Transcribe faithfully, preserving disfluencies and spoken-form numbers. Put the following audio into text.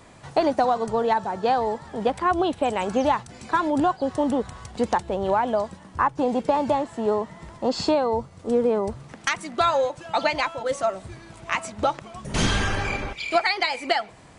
ẹni tọ́wọ́ gbogbo rí àbàjẹ́ o ǹjẹ́ ká mú ìfẹ́ Nàìjíríà ká mú lọ́kùnkúndùn ju tàtẹ̀yìnwá lọ happy independence o ń ṣe o ire o. a ti gbọ́ o ọ̀gbẹ́ni Afọwé sọ̀rọ̀ a ti gbọ́. ìwọ ta ní dalẹ̀ síbẹ̀ o